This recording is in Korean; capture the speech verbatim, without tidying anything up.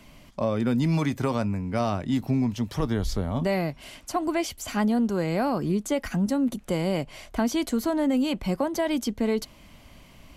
어, 이런 인물이 들어갔는가 이 궁금증 풀어드렸어요. 네, 천구백십사 년도에요. 일제강점기 때 당시 조선은행이 백 원짜리 지폐를